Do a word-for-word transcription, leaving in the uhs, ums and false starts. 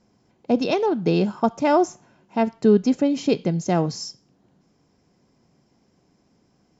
At the end of the day hotels have to differentiate themselves